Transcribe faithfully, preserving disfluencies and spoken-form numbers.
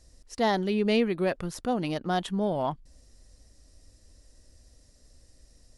Stanley, you may regret postponing it much more.